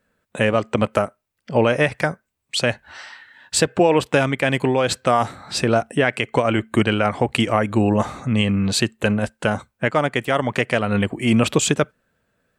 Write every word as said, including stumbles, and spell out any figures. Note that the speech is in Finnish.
ei välttämättä ole ehkä se, se puolustaja, mikä niin kuin loistaa sillä jääkiekkoälykkyydellään Hockey I Q:lla, niin sitten, että eka ainakin, että Jarmo Kekäläinen niin kuin innostui sitä